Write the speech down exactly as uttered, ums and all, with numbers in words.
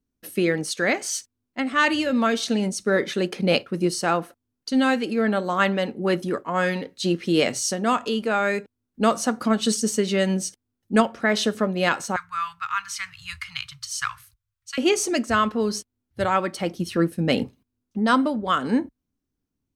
fear and stress? And how do you emotionally and spiritually connect with yourself to know that you're in alignment with your own G P S? So not ego, not subconscious decisions, not pressure from the outside world, but understand that you're connected to self. So here's some examples that I would take you through for me. Number one,